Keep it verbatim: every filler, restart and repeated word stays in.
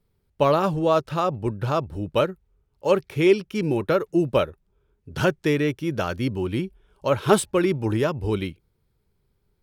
پڑا ہوا تھا بڈھا بھو پر اور کھیل کی موٹر اوپر، دھت تیرے کی دادی بولی اور ہنس پڑی بڑھیا بھولی۔